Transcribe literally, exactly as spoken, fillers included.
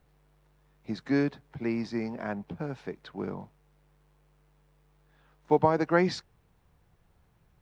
his good, pleasing, and perfect will. For by the grace